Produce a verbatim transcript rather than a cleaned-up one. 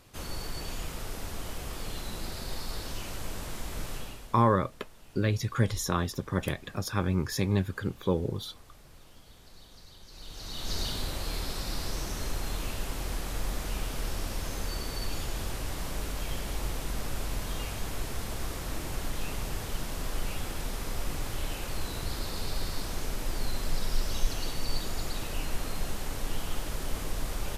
Arup later criticized the project as having significant flaws.